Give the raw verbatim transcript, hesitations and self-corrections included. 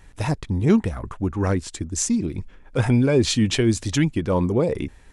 that no doubt would rise to the ceiling, unless you chose to drink it on the way.